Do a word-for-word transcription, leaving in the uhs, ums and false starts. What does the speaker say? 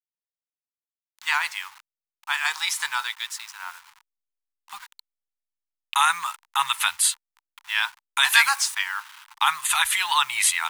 Yeah, I do. I, at least another good season out of him. Okay. I'm on the fence. Yeah? I and think that's fair. I'm, I feel uneasy on